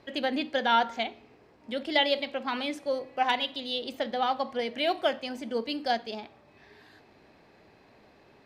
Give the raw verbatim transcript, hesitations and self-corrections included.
प्रतिबंधित पदार्थ है। जो खिलाड़ी अपने परफॉर्मेंस को बढ़ाने के लिए इस सब दवाओं का प्रयोग करते हैं उसे डोपिंग कहते हैं।